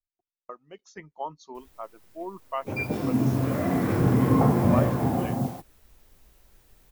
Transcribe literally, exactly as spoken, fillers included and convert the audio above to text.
Her mixing console had an old-fashioned twin-stick vinyl player.